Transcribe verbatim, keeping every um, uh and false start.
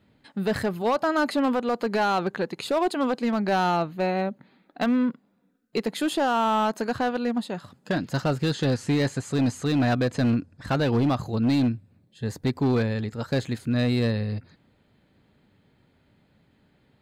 וחברות ענק שמבטלות אגב, וכלי תקשורת שמבטלים אגב, והם התעקשו שההצגה חייבת להימשך. כן, צריך להזכיר ש-סי אס עשרים עשרים היה בעצם אחד האירועים האחרונים שהספיקו uh, להתרחש לפני... Uh,